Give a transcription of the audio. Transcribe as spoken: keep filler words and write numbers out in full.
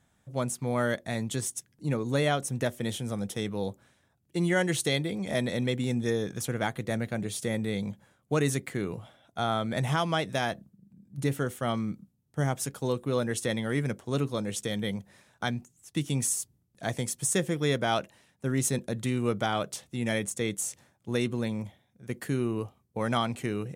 once more and just, you know, lay out some definitions on the table. In your understanding and, and maybe in the, the sort of academic understanding, what is a coup? Um, and how might that differ from perhaps a colloquial understanding or even a political understanding? I'm speaking, I think, specifically about the recent ado about the United States labeling the coup or non-coup